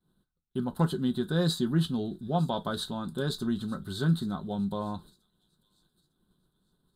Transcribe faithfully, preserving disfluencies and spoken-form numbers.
in my project media, there's the original one bar bass line, there's the region representing that one bar.